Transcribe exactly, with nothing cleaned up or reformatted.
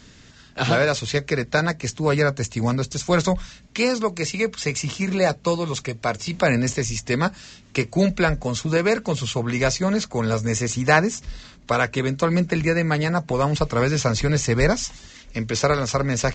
a través de la Sociedad Queretana, que estuvo ayer atestiguando este esfuerzo. ¿Qué es lo que sigue? Pues exigirle a todos los que participan en este sistema que cumplan con su deber, con sus obligaciones, con las necesidades, para que eventualmente el día de mañana podamos, a través de sanciones severas, empezar a lanzar mensajes